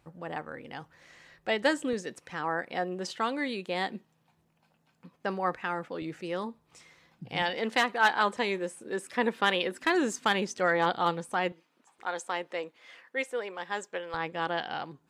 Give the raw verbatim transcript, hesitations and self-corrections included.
or whatever, you know. But it does lose its power, and the stronger you get, the more powerful you feel. Mm-hmm. And in fact, I, I'll tell you this, it's kind of funny. It's kind of this funny story on, on a side, on a side thing. Recently, my husband and I got a, um,